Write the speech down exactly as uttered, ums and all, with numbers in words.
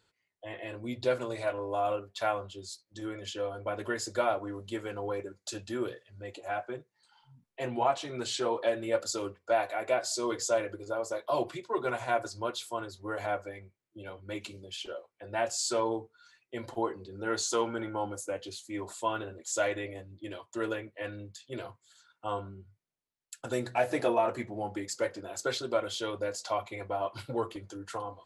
And, and we definitely had a lot of challenges doing the show. And by the grace of God, we were given a way to, to do it and make it happen. And watching the show and the episode back, I got so excited because I was like, oh, people are going to have as much fun as we're having, you know, making the show. And that's so important. And there are so many moments that just feel fun and exciting and, you know, thrilling. And, you know, um, I think I think a lot of people won't be expecting that, especially about a show that's talking about working through trauma.